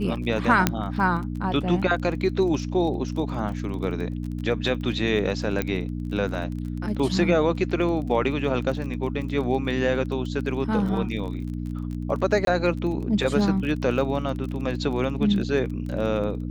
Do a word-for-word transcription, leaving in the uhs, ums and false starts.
है। समझ आता है हाँ ना हाँ हाँ तो आता तू है। क्या करके तू उसको उसको खाना शुरू कर दे। जब जब तुझे ऐसा लगे लत आए तो उससे अच्छा क्या होगा कि तेरे को बॉडी को जो हल्का सा निकोटीन चाहिए वो मिल जाएगा, तो उससे तेरे को हाँ त- वो हाँ नहीं होगी। और पता है क्या कर, तू जब अच्छा ऐसे तुझे तलब हो ना तो तू मेरे से बोल रहा कुछ हम्म ऐसे